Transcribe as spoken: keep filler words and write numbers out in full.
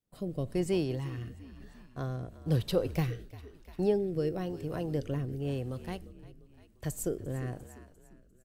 không có cái gì là uh, nổi trội cả. Nhưng với Oanh thì Oanh được làm nghề một cách thật sự là